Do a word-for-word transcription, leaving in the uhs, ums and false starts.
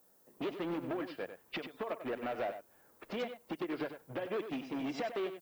если не больше, чем сорок лет назад, в те, теперь уже далекие семидесятые,